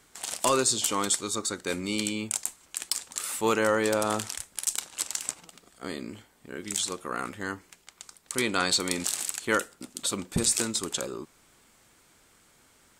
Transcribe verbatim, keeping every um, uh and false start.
all this is joints. So this looks like the knee, foot area. I mean, you know, you can just look around here. Pretty nice. I mean, here are some pistons, which I